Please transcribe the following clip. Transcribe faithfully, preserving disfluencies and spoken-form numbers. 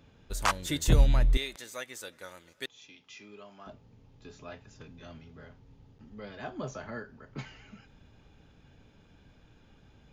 She chewed on my dick just like it's a gummy. She chewed on my just like it's a gummy, bro. Bro, that must have hurt, bro.